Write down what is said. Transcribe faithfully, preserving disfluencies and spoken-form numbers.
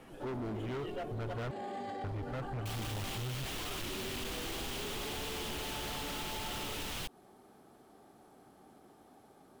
Oh mon Dieu, madame, vous n'avez pas perdu grand-chose.